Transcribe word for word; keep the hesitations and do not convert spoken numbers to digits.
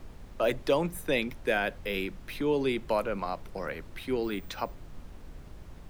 I don't think that a purely bottom-up or a purely top